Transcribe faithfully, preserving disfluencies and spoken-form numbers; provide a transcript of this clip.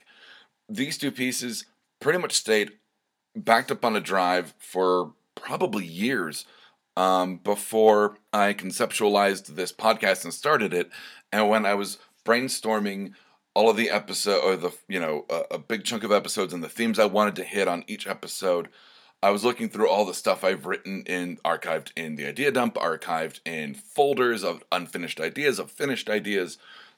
these two pieces pretty much stayed backed up on a drive for probably years um, before I conceptualized this podcast and started it. And when I was brainstorming all of the episode, or the, you know, a, a big chunk of episodes and the themes I wanted to hit on each episode, I was looking through all the stuff I've written in, archived in the idea dump, archived in folders of unfinished ideas, of finished ideas,